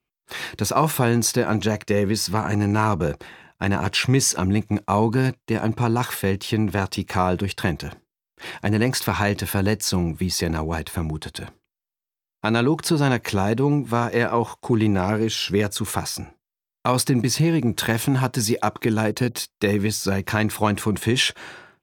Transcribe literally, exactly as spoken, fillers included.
Das Auffallendste an Jack Davis war eine Narbe, eine Art Schmiss am linken Auge, der ein paar Lachfältchen vertikal durchtrennte. Eine längst verheilte Verletzung, wie Sienna White vermutete. Analog zu seiner Kleidung war er auch kulinarisch schwer zu fassen. Aus den bisherigen Treffen hatte sie abgeleitet, Davis sei kein Freund von Fisch,